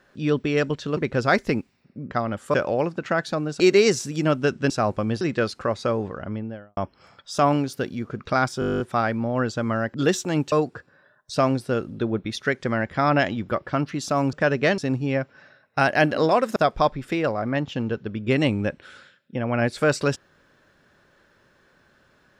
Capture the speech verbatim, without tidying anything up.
you'll be able to look, because I think kind of all of the tracks on this, it is, you know, the, this album really does cross over. I mean, there are songs that you could classify more as American, listening to folk songs that, that would be strict Americana. You've got country songs cut against in here. Uh, and a lot of that poppy feel. I mentioned at the beginning that, you know, when I was first listening,